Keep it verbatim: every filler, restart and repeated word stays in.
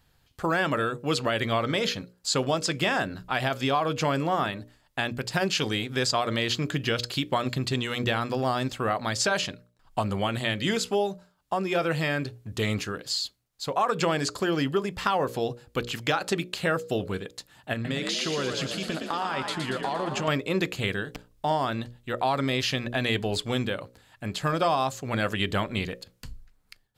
parameter was writing automation. So once again, I have the auto-join line, and potentially this automation could just keep on continuing down the line throughout my session. On the one hand, useful, on the other hand, dangerous. So auto-join is clearly really powerful, but you've got to be careful with it and make sure that you keep an eye to your auto-join indicator on your automation enables window and turn it off whenever you don't need it.